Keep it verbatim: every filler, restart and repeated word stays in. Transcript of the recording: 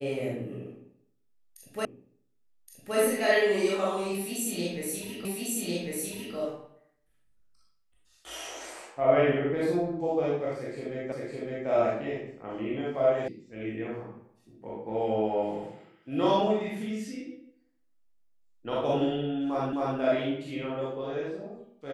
Eh, puede, puede ser que hablen un idioma muy difícil y específico, difícil y específico. A ver, yo creo que eso es un poco de percepción de, percepción de cada quien. A mí me parece el idioma un poco, no muy difícil, no como un man- mandarín chino loco de esos,